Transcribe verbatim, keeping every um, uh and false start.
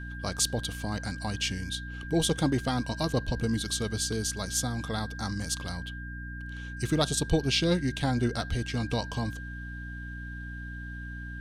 like Spotify and iTunes, but also can be found on other popular music services like SoundCloud and Mixcloud. If you'd like to support the show, you can do at patreon dot com